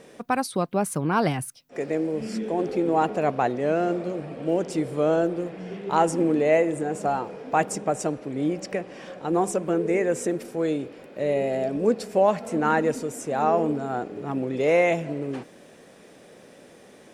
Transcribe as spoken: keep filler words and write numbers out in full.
para sua atuação na Alesc. Queremos continuar trabalhando, motivando as mulheres nessa participação política. A nossa bandeira sempre foi é, muito forte na área social, na, na mulher, no